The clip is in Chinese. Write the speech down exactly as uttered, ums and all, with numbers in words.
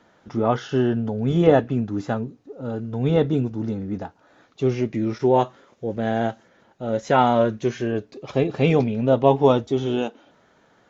主要是农业病毒相呃农业病毒领域的，就是比如说我们呃像就是很很有名的，包括就是